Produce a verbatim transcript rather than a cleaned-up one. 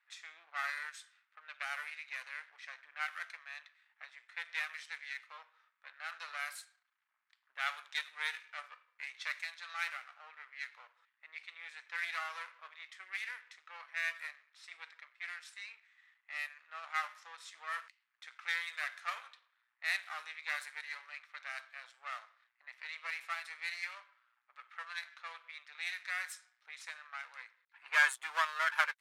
two wires from the battery together, which I do not recommend, as you could damage the vehicle, but nonetheless, that would get rid of a check engine light on an older vehicle. And you can use a thirty dollar O B D two reader to go ahead and see what the computer is seeing and know how close you are to clearing that code. And I'll leave you guys a video link for that as well. And if anybody finds a video of a permanent code being deleted, guys, please send it my way. You guys do want to learn how to